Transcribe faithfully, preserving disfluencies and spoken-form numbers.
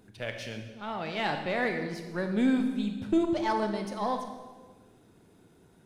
protection. Oh yeah, barriers remove the poop element altogether.